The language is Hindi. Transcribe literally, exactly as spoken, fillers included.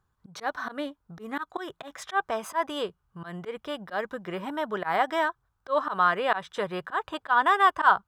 जब हमें बिना कोई एक्स्ट्रा पैसा दिए मंदिर के गर्भगृह में बुलाया गया तो हमारे आश्चर्य का ठिकाना न था।